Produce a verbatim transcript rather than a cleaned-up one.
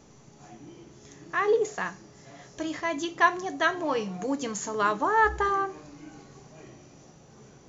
Алиса, приходи ко мне домой, будем салавата.